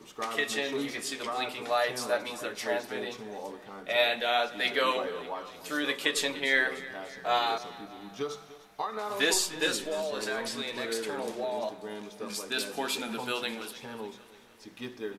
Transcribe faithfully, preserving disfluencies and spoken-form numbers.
kitchen, you can see the blinking lights. That means they're transmitting. And uh, they go through the kitchen here. Uh, this this wall is actually an external wall. This, this portion of the building was